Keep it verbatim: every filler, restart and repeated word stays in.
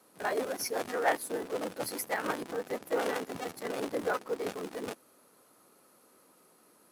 privacy attraverso il voluto sistema di protezione anti-tracciamento e blocco dei contenuti.